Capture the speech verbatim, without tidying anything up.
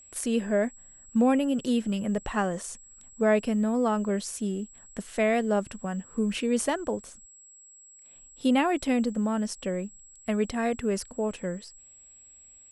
see her morning and evening in the palace, where I can no longer see the fair loved one whom she resembles." He now returned to the monastery and retired to his quarters.